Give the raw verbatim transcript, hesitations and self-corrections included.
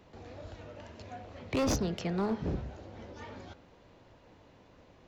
песни кино